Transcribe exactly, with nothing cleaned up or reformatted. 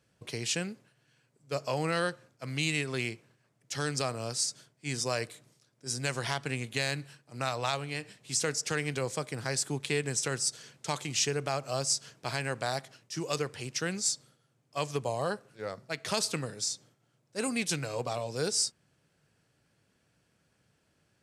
location, the owner immediately turns on us. He's like, this is never happening again. I'm not allowing it. He starts turning into a fucking high school kid and starts talking shit about us behind our back to other patrons of the bar. Yeah. Like customers. They don't need to know about all this.